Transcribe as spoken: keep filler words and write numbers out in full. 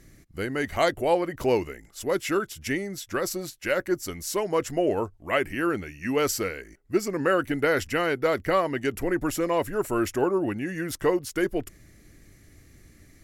They make high-quality clothing, sweatshirts, jeans, dresses, jackets, and so much more right here in the U S A. Visit American Giant dot com and get twenty percent off your first order when you use code STAPLE.